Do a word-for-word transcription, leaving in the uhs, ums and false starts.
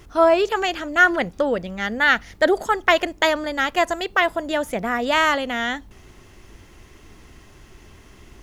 เฮ้ยทำไมทำหน้าเหมือนตูดอย่างนั้นน่ะแต่ทุกคนไปกันเต็มเลยนะแกจะไม่ไปคนเดียวเสียดายแย่เลยนะ